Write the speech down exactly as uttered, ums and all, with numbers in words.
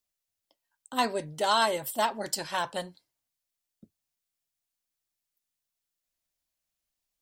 I would die if that were to happen.